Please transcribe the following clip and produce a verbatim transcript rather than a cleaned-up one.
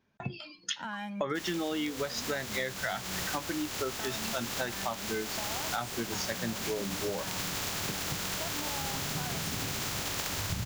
And originally Westland Aircraft, the company focused on helicopters after the Second World War.